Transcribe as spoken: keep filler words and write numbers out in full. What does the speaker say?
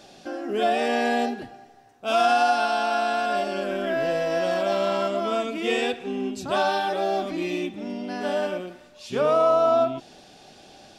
And I, I'm getting tired of eating that short.